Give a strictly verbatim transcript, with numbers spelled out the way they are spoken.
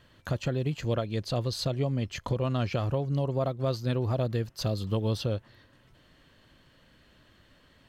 Քաչալերիչ որագեց ավսալյո մեջ կորոնա ժահրով նոր վարակվածներու հարադև ցած դոգոսը